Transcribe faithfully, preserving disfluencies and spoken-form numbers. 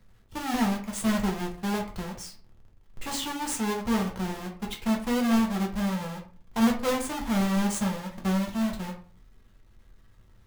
Humeric assembly of reluctance. Tristram received the Emperor, which conferred no holy power, and the place and power assigned for the encounter.